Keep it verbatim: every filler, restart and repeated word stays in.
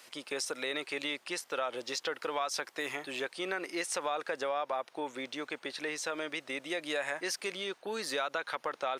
की कैसेट लेने के लिए किस तरह रजिस्टर्ड करवा सकते हैं, तो यकीनन इस सवाल का जवाब आपको वीडियो के पिछले हिस्से में भी दे दिया गया है। इसके लिए कोई ज्यादा खपड़ताल